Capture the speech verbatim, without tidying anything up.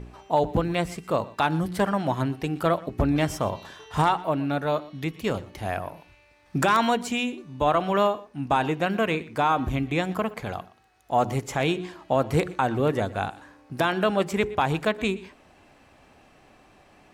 औपन्यासिक कान्हूचरण महांतींकर उपन्यास हा अन्नर द्वितीय अध्याय। गाँ मझी बरमूल बालीदांडरे गाँ भेंडियांकर खेल। अधे छाई अधे आलुओ जागा। दांड मझिरे पाही काटी